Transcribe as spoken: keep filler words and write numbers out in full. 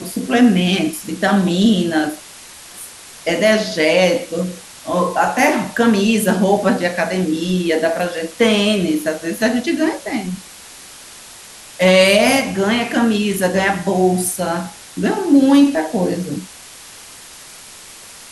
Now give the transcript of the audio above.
suplementos, vitaminas, energéticos, até camisa, roupas de academia, dá pra gente, tênis, às vezes a gente ganha tênis. É, ganha camisa, ganha bolsa, ganha muita coisa.